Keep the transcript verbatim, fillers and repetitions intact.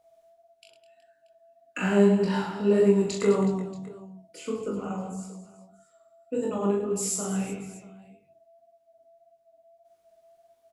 and letting it go through the mouth with an audible sigh.